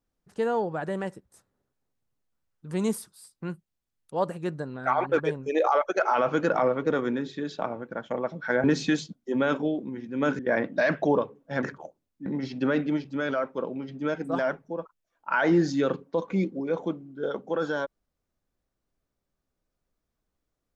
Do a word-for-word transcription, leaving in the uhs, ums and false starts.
كده وبعدين ماتت. فينيسيوس. هم. واضح جدا، يا ما عم مش باين. فيني- على فكره على فكره على فكره فينيسيوس، على فكره عشان اقول لك على حاجه، فينيسيوس دماغه مش دماغ يعني لعيب كوره يعني، مش دماغ دي مش دماغ لعيب كوره، ومش دماغ صح. لاعب كوره عايز يرتقي وياخد كره ذهبيه.